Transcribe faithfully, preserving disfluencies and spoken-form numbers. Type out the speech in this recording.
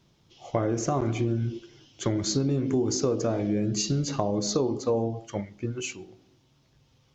淮上军总司令部设在原清朝寿州总兵署。